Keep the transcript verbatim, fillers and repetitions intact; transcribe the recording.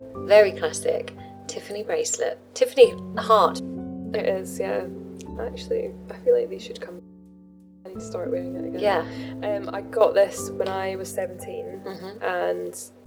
Very classic. Tiffany bracelet. Tiffany heart. It is, yeah. Actually, I feel like these should come. I need to start wearing it again. Yeah. Um, I got this when I was seventeen, mm-hmm. and